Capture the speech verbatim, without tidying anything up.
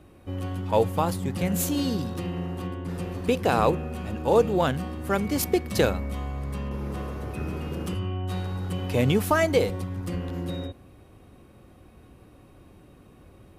How fast you can see? Pick out an odd one from this picture. Can you find it?